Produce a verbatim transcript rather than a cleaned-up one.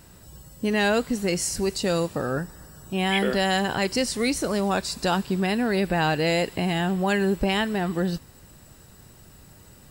you know, because they switch over. And sure. uh, I just recently watched a documentary about it, and one of the band members